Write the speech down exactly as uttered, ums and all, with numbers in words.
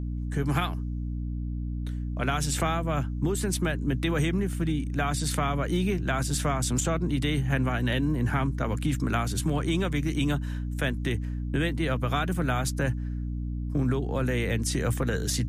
København. Og Lars' far var modstandsmand, men det var hemmeligt, fordi Lars' far var ikke Lars' far som sådan, i det han var en anden end ham, der var gift med Lars' mor Inger, hvilket Inger fandt det nødvendigt at berette for Lars, da hun lå og lagde an til at forlade sit